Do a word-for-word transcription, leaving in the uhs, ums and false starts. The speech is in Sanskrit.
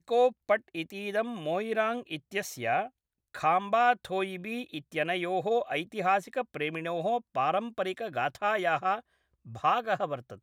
इकोप् पट् इतीदं मोयिराङ्ग् इत्यस्य खाम्बाथोयिबी इत्यनयोः ऐतिहासिकप्रेमिणोः पारम्परिकगाथायाः भागः वर्तते।